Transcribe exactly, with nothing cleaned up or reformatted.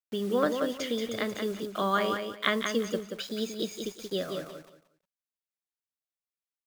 We won't retreat until the oil, until the peace is secured.